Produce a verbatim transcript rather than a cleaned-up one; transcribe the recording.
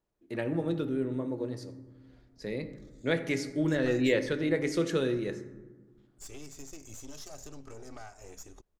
En algún momento tuvieron un mambo con eso. ¿Sí? No es que es una de diez, yo te diría que es ocho de diez. Sí, sí, sí. Y si no llega a ser un problema eh, circunstancial